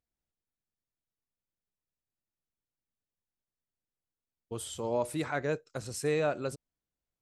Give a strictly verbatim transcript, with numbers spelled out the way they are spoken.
بص، هو في حاجات اساسيه لازم